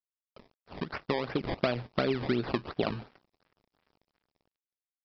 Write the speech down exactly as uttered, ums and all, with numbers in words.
six four six five five zero six one.